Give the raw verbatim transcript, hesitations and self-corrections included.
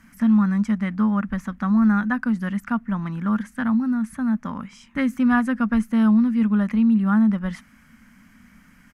să mănânce de două ori pe săptămână dacă își doresc ca plămânilor să rămână sănătoși. Se estimează că peste unu virgulă trei milioane de persoane